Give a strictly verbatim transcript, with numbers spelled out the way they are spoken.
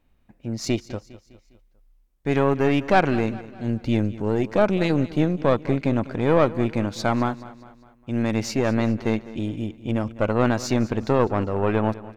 insisto. Pero dedicarle un tiempo, dedicarle un tiempo a aquel que nos creó, a aquel que nos ama inmerecidamente y, y, y nos perdona siempre todo cuando volvemos